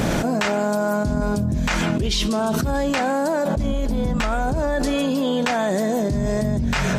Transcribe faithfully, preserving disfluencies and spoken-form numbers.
विश्मा खया तेरे मारिला